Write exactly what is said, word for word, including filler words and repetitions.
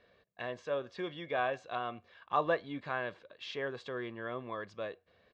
And so the two of you guys, um, I'll let you kind of share the story in your own words, but